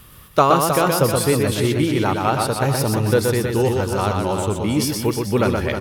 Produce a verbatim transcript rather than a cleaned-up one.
طاس کا سب سے نشیبی علاقہ سطح سمندر سے دو ہزار نو سو بیس فٹ بلند ہے۔